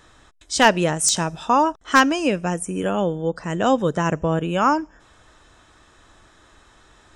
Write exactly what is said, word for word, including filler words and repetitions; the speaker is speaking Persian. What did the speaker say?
شبی از شبها همه وزیرا و وکلا و درباریان